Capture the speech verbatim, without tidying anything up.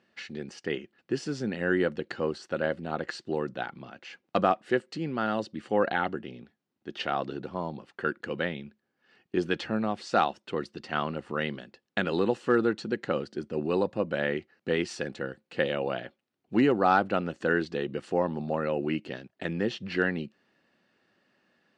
Washington State. This is an area of the coast that I have not explored that much. About fifteen miles before Aberdeen, the childhood home of Kurt Cobain, is the turnoff south towards the town of Raymond, and a little further to the coast is the Willapa Bay Base Center, K O A. We arrived on the Thursday before Memorial Weekend, and this journey